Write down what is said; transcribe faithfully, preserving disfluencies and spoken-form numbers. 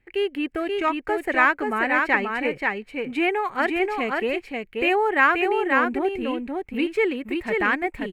ગીતો ચોક્કસ રાગમાં રચાય છે, જેનો અર્થ છે કે તેઓ રાગની નોંધોથી વિચલિત થતા નથી.